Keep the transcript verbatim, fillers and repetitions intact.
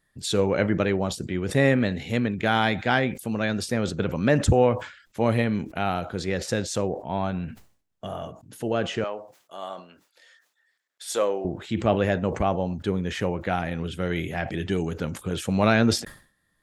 So everybody wants to be with him and him and Guy. Guy, from what I understand, was a bit of a mentor for him because uh, he has said so on uh, Fawad show. Um, so he probably had no problem doing the show with Guy and was very happy to do it with them because from what I understand,